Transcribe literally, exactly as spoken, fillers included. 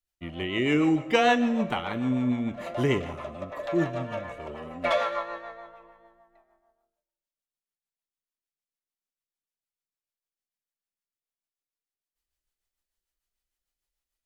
六肝胆，两昆仑。